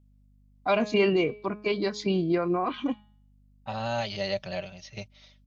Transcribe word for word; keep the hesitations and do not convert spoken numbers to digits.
Ahora sí el de ¿por qué yo sí y yo no? Ah, ya, ya, claro, ese.